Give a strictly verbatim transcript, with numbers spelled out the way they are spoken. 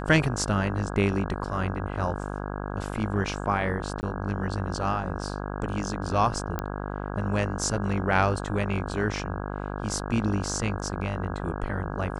Frankenstein has daily declined in health. A feverish fire still glimmers in his eyes, but he is exhausted, and when suddenly roused to any exertion, he speedily sinks again into apparent lifelessness.